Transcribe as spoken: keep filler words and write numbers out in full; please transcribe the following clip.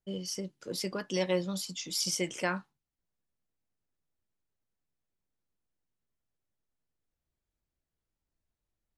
Et c'est c'est quoi les raisons si tu si c'est le cas?